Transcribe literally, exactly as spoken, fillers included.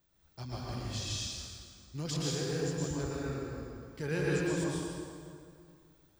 Amados, nós queremos, queremos